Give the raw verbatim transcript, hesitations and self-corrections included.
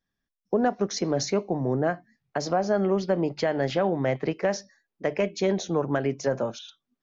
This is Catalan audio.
Una aproximació comuna es basa en l'ús de mitjanes geomètriques d'aquests gens normalitzadors.